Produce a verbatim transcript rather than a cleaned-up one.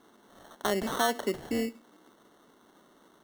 الهاتف